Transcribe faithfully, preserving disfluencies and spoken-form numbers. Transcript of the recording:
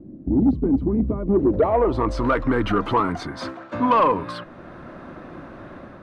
When you spend twenty-five hundred dollars on select major appliances, Lowe's.